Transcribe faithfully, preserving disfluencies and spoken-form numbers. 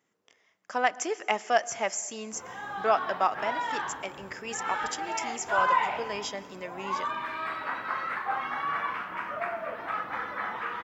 Collective efforts have since brought about benefits and increased opportunities for the population in the region.